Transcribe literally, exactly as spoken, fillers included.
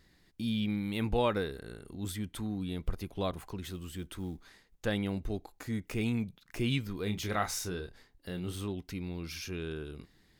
E embora os U dois, e em particular o vocalista dos U dois, tenham um pouco que caído, caído em desgraça uh, nos últimos uh,